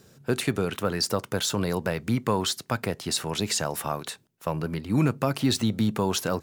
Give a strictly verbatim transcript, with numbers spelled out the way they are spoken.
Het gebeurt wel eens dat personeel bij Bpost pakketjes voor zichzelf houdt. Van de miljoenen pakjes die Bpost elk